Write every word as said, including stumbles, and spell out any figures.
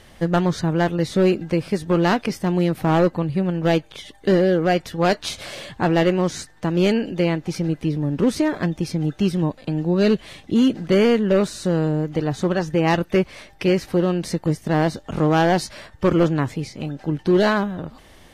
Vamos a hablarles hoy de Hezbollah, que está muy enfadado con Human Rights, uh, Rights Watch. Hablaremos también de antisemitismo en Rusia, antisemitismo en Google y de los uh, de las obras de arte que fueron secuestradas, robadas por los nazis. En cultura